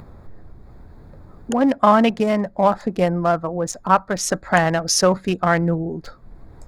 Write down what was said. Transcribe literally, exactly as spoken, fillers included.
One on-again, off-again lover was opera soprano Sophie Arnould.